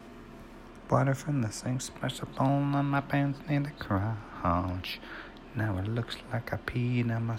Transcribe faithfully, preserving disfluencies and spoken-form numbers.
Water from the sink splashed up on my pants near the crotch. Now it looks like I peed on my